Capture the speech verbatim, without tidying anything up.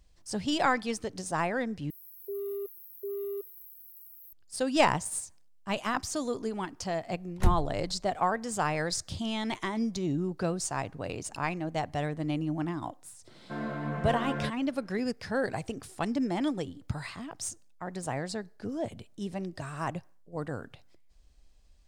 So he argues that desire and beauty. So yes, I absolutely want to acknowledge that our desires can and do go sideways. I know that better than anyone else. But I kind of agree with Kurt. I think fundamentally, perhaps our desires are good, even God ordered.